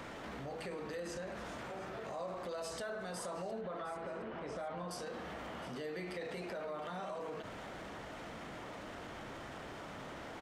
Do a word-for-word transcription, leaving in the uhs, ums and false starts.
मुख्य उद्देश्य है और क्लस्टर में समूह बनाकर किसानों से जैविक खेती करवाना और